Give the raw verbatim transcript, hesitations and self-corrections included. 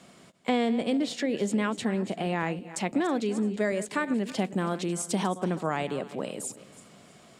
And the industry is now turning to A I technologies and various cognitive technologies to help in a variety of ways.